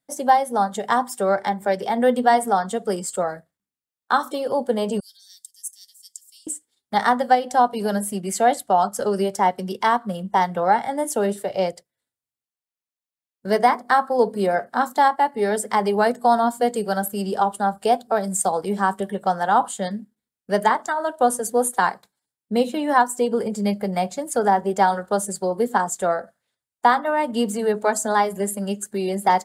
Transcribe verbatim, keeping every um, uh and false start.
Device Launcher App Store and for the Android Device Launcher Play Store. After you open it, you're going to land to this kind of interface. Now at the very top, you're going to see the search box. Over there, type in the app name Pandora and then search for it. With that, app will appear. After app appears, at the right corner of it, you're going to see the option of get or install. You have to click on that option. With that, download process will start. Make sure you have stable internet connection so that the download process will be faster. Pandora gives you a personalized listening experience that